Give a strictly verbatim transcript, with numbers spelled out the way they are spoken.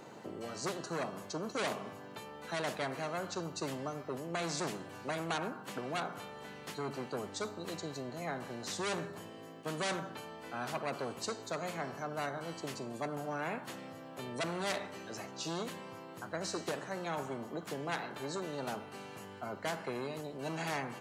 dự thưởng, trúng thưởng, hay là kèm theo các chương trình mang tính may rủi, may mắn, đúng không ạ? Rồi thì tổ chức những cái chương trình khách hàng thường xuyên, vân vân, à, hoặc là tổ chức cho khách hàng tham gia các cái chương trình văn hóa, văn nghệ, giải trí, à, các sự kiện khác nhau vì mục đích khuyến mại. Ví dụ như là à, các cái ngân hàng